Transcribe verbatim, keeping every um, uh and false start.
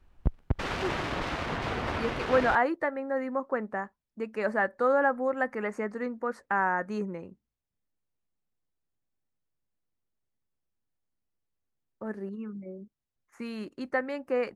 Y es que, bueno, ahí también nos dimos cuenta de que, o sea, toda la burla que le hacía DreamWorks a Disney. Horrible. Sí, y también que